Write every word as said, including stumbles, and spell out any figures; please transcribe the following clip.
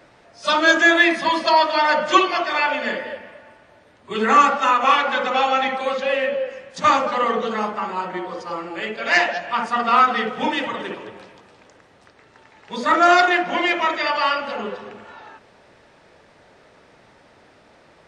સંવેદનશીલ સંસ્થાઓ દ્વારા જુલ્મ કરાવીને ગુજરાતના આવાજને દબાવવાની કોશિશ છ કરોડ ગુજરાતના નાગરિકો સહન નહીં કરે. આ સરદારની ભૂમિ પરથી હું સરદારની ભૂમિ પરથી આહ્વાન કરું છું.